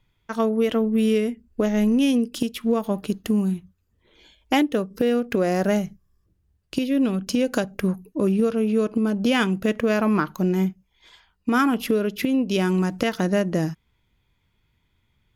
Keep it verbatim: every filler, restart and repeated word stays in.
Dako owito wiye wek enginy kic woko ki tunge, ento pe otwere, kic onu tye ka tuk oyutoyut ma dyang pe twero makone, man ocwero cwiny dyang matek adada.